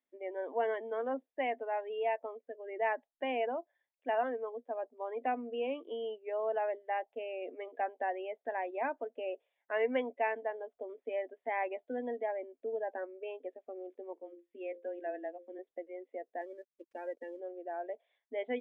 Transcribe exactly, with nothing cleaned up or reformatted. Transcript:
de no, bueno, no lo sé todavía con seguridad, pero claro, a mí me gusta Bad Bunny también y yo la verdad que me encantaría estar allá porque a mí me encantan los conciertos, o sea, yo estuve en el de Aventura también, que ese fue mi último concierto y la verdad que fue una experiencia tan inexplicable, tan inolvidable. De hecho,